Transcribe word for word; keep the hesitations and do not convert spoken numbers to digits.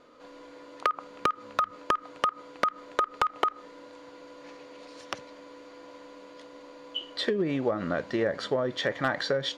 two E one at D X Y, check and access.